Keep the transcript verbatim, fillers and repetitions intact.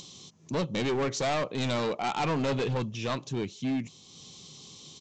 look, maybe it works out. You know, I, I don't know that he'll jump to a huge